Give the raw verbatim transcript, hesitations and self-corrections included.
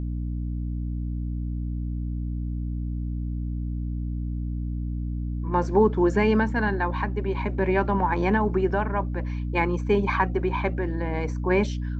مظبوط. وزي مثلا لو حد بيحب رياضة معينة وبيدرب، يعني سي حد بيحب السكواش